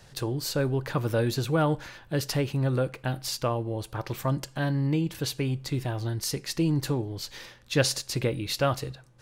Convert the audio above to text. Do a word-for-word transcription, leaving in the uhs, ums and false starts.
tools, so we'll cover those as well as taking a look at Star Wars Battlefront and Need for Speed two thousand sixteen tools, just to get you started.